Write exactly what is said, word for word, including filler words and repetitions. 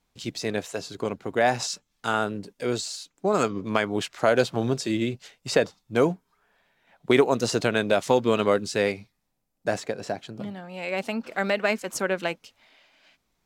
keep seeing if this is going to progress. And it was one of the, my most proudest moments. He, he said, no, we don't want this to turn into a full-blown emergency. Let's get the section done. You know, yeah, I think our midwife, it's sort of like,